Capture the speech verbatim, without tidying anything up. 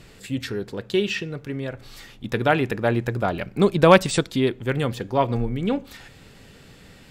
featured location, например, и так далее, и так далее, и так далее. Ну и давайте все-таки вернемся к главному меню.